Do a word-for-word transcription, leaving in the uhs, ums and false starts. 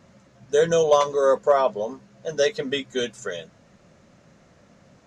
They're no longer a problem, and they can be good friends.